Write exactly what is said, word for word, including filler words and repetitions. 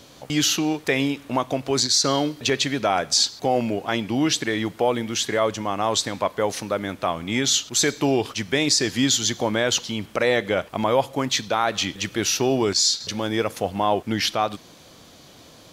Isso tem uma composição de atividades, como a indústria e o polo industrial de Manaus tem um papel fundamental nisso. O setor de bens, serviços e comércio, que emprega a maior quantidade de pessoas de maneira formal no estado.